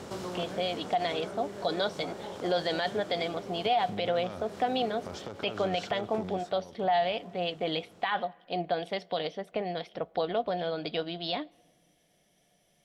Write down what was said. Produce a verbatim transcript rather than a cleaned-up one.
que se dedican a eso conocen. Los demás no tenemos ni idea, pero estos caminos te conectan con puntos clave de, del estado. Entonces, por eso es que en nuestro pueblo, bueno, donde yo vivía,